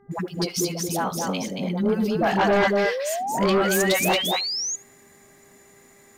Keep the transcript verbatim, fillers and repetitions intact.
I can just use cells in, in a movie, but other, it was just like